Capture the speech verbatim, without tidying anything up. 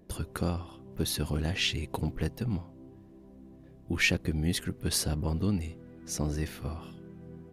Votre corps peut se relâcher complètement, où chaque muscle peut s'abandonner sans effort.